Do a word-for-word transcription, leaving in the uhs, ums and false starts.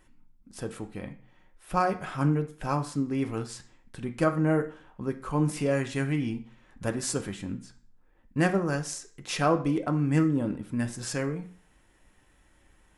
said Fouquet. Five hundred thousand livres to the governor of the Conciergerie, that is sufficient. Nevertheless, it shall be a million if necessary.